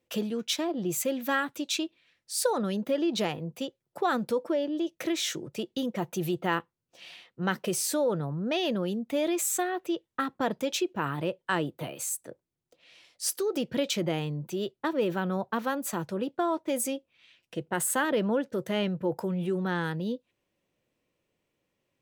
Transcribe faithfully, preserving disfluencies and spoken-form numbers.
che gli uccelli selvatici sono intelligenti quanto quelli cresciuti in cattività, ma che sono meno interessati a partecipare ai test. Studi precedenti avevano avanzato l'ipotesi che passare molto tempo con gli umani